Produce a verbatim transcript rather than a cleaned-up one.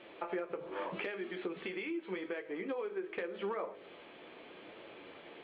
I forgot some Kevin do some C Ds for me back then. You know what it is, Kevin? It's real.